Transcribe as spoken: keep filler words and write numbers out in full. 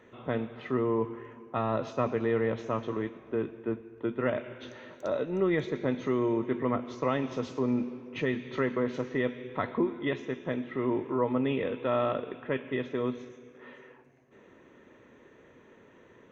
and through uh, stabili riastatului de, de, de drept. Uh, nu este pentru diplomați străini să spun ce trebuie să fie făcut, este pentru România, dar cred că este o